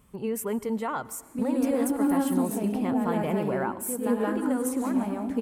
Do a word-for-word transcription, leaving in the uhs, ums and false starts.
Use LinkedIn Jobs. LinkedIn has professionals you can't find anywhere else, including those who are